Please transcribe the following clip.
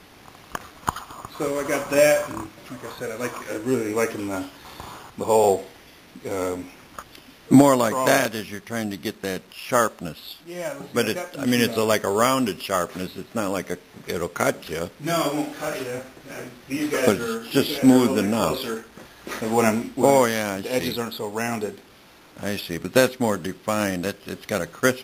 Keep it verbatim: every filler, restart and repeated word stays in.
So I got that, and like I said, I like I really liking the the whole. Um, More like strong. That as you're trying to get that sharpness. Yeah. But it, I mean, it's a, like a rounded sharpness. It's not like a it'll cut you. No, it won't cut you. Uh, these guys but are it's just smooth enough. When I'm, when oh yeah, I the see. edges aren't so rounded. I see, but that's more defined. That's it's got a crisp.